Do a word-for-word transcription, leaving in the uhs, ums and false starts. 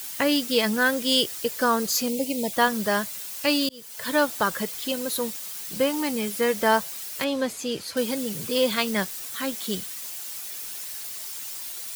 ꯑꯩꯒꯤ ꯑꯉꯥꯡꯒꯤ ꯑꯦꯀꯥꯎꯟꯠ ꯁꯦꯝꯕꯒꯤ ꯃꯇꯥꯡꯗ ꯑꯩ ꯈꯔ ꯄꯥꯈꯠꯈꯤ ꯑꯃꯁꯨꯡ ꯕꯦꯡꯛ ꯃꯦꯅꯦꯖꯔꯗ ꯑꯩ ꯃꯁꯤ ꯁꯣꯏꯍꯟꯅꯤꯡꯗꯦ ꯍꯥꯏꯅ ꯍꯥꯏꯈꯤ꯫